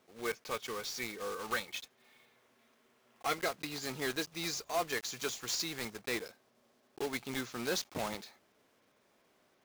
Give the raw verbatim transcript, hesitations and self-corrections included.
with TouchOSC are arranged. I've got these in here. This, these objects are just receiving the data. What we can do from this point